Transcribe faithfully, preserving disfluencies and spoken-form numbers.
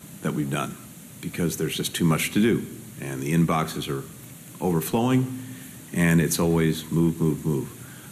that we've done because there's just too much to do. And the inboxes are overflowing, and it's always move, move, move.